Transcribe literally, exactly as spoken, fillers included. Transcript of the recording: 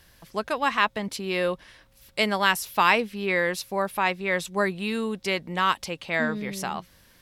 Look at what happened to you in the last five years, four or five years, where you did not take care mm. of yourself.